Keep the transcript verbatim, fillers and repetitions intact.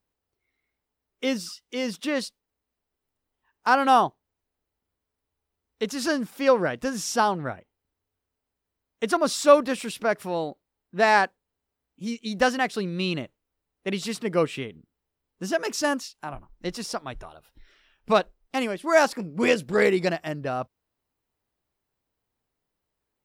is is just, I don't know. It just doesn't feel right. It doesn't sound right. It's almost so disrespectful that he, he doesn't actually mean it, that he's just negotiating. Does that make sense? I don't know. It's just something I thought of. But anyways, we're asking, where's Brady going to end up?